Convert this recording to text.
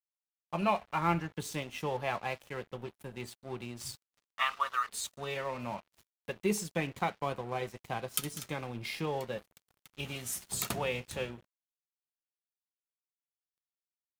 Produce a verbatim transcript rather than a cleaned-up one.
I'm not one hundred percent sure how accurate the width of this wood is and whether it's square or not. But this has been cut by the laser cutter, so this is going to ensure that it is square too.